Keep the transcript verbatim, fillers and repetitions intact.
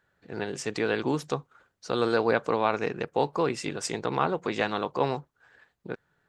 en el sentido del gusto. Solo le voy a probar de, de poco y si lo siento malo, pues ya no lo como.